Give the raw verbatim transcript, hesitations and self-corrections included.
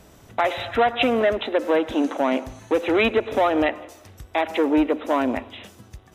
by stretching them to the breaking point with redeployment after redeployment.